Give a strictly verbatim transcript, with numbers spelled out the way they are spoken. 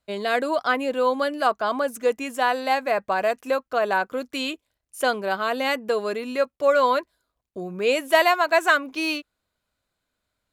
तमिळनाडू आनी रोमन लोकांमजगतीं जाल्ल्या वेपारांतल्यो कलाकृती संग्रहालयांत दवरिल्ल्यो पळोवन उमेद जाल्या म्हाका सामकी.